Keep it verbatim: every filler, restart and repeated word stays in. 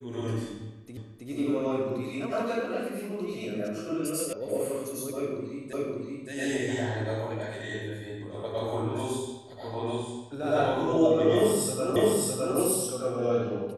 تجيب تجيب اي واي بروتين او تاكل اكل فيه بروتين، يعني مش كل الناس توفر فلوس واي بروتين. زي ايه يعني؟ باكل اكل ايه اللي فيه بر- باكل رز، اكل رز. لا، لا، هو الرز الرز الرز كربوهيدرات.